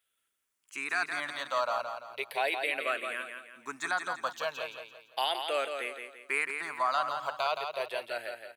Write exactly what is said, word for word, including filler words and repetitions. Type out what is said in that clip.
ਚੀਰਾ ਦੇਣ ਦੇ ਦੌਰਾਨ ਦਿਖਾਈ ਦੇਣ ਵਾਲੀਆਂ ਗੁੰਝਲਾਂ ਤੋਂ ਬਚਣ ਲਈ ਆਮ ਤੌਰ ਤੇ ਪੇਟ ਦੇ ਵਾਲਾਂ ਨੂੰ ਹਟਾ ਦਿੱਤਾ ਜਾਂਦਾ ਹੈ।